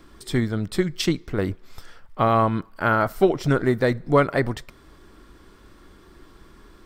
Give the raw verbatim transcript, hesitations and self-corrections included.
to them too cheaply. Um, uh, fortunately, they weren't able to